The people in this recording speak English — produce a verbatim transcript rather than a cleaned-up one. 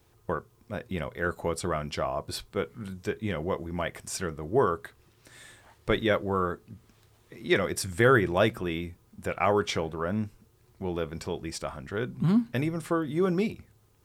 or, uh, you know, air quotes around jobs, but, the, you know, what we might consider the work. But yet we're, you know, it's very likely that our children will live until at least one hundred. Mm-hmm. And even for you and me,